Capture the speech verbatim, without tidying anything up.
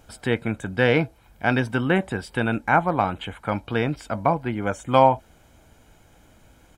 was taken today and is the latest in an avalanche of complaints about the U S law